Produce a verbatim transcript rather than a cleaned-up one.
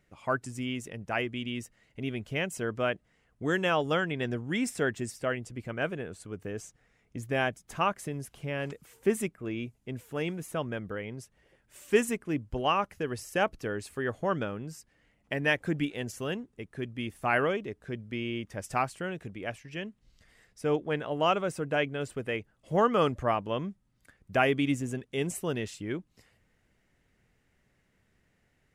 heart disease and diabetes and even cancer. But we're now learning, and the research is starting to become evidence with this, is that toxins can physically inflame the cell membranes, physically block the receptors for your hormones, and that could be insulin, it could be thyroid, it could be testosterone, it could be estrogen. So when a lot of us are diagnosed with a hormone problem, diabetes is an insulin issue,